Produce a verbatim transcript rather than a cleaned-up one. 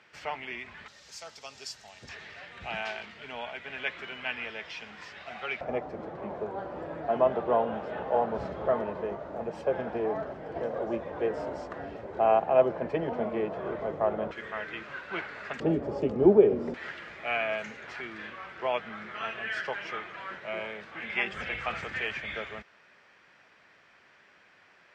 Strongly assertive on this point. Um, you know, I've been elected in many elections. I'm very connected to people. I'm on the ground almost permanently on a seven-day a week basis. Uh, and I will continue to engage with my parliamentary party. We'll continue to seek new ways um, to broaden and, and structure uh, engagement and consultation better.